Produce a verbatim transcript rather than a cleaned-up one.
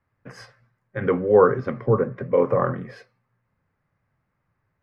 and the war is important to both armies.